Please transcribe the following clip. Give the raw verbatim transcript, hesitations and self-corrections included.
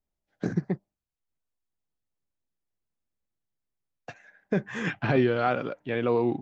ايوه، يعني لو